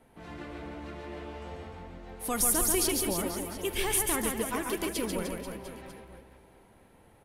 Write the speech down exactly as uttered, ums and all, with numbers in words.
For Substation four, it has started the architecture work.